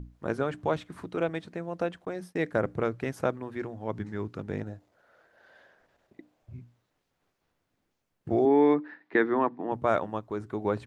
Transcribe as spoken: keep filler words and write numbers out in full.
Mas é um esporte que futuramente eu tenho vontade de conhecer, cara. Pra quem sabe não vira um hobby meu também, né? Pô, quer ver uma, uma, pa- uma coisa que eu gosto de